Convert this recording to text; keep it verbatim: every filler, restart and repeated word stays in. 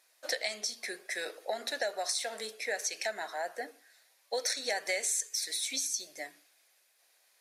indique que, honteux d'avoir survécu à ses camarades, Othryadès se suicide.